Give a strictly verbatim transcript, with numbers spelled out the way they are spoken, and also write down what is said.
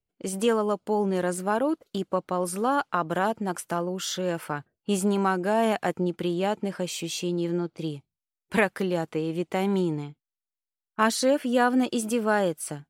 Сделала полный разворот и поползла обратно к столу шефа, изнемогая от неприятных ощущений внутри. Проклятые витамины. А шеф явно издевается.